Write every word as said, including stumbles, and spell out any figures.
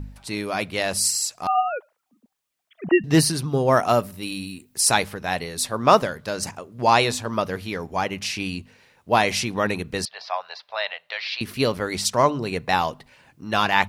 to, I guess, uh, this is more of the cipher that is her mother. Does why is her mother here? Why did she? Why is she running a business on this planet? Does she feel very strongly about not acting